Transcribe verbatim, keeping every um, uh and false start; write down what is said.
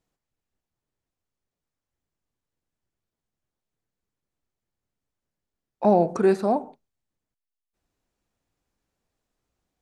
어, 그래서?